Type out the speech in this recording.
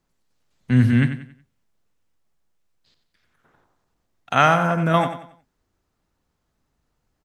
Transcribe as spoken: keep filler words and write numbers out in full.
Uhum. Ah, não.